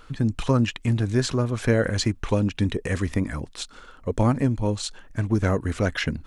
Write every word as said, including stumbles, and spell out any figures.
Washington plunged into this love affair as he plunged into everything else, upon impulse and without reflection.